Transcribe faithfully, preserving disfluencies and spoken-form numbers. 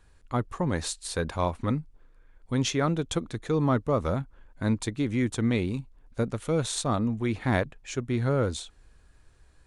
"I promised," said Halfman, "when she undertook to kill my brother and to give you to me, that the first son we had should be hers."